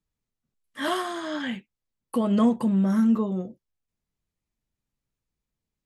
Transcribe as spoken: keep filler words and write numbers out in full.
¡Ay! Con, no, con mango.